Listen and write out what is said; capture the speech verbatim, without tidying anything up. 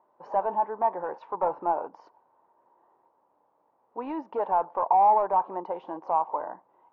of seven hundred megahertz for both modes. We use GitHub for all our documentation and software.